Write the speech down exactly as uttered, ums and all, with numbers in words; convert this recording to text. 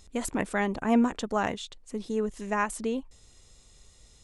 "Yes, my friend, I am much obliged," said he with vivacity.